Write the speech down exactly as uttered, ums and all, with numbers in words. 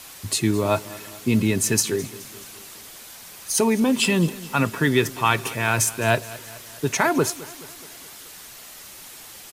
to uh, the Indians' history. So we mentioned on a previous podcast that the tribe was